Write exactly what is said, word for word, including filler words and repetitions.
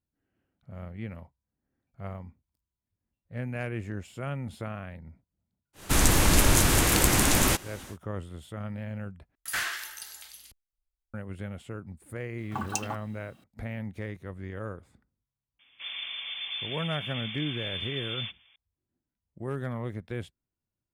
Uh, you know. Um, and that is your sun sign. That's because the sun entered. It was in a certain phase around that pancake of the earth. But we're not going to do that here. We're going to look at this